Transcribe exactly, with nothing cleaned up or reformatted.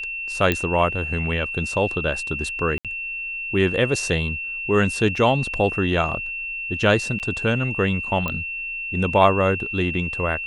best, says the writer whom we have consulted as to this breed, we have ever seen were in Sir John's poultry yard, adjacent to Turnham Green Common, in the by-road leading to our